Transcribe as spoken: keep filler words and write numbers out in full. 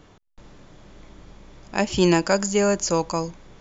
афина как сделать сокол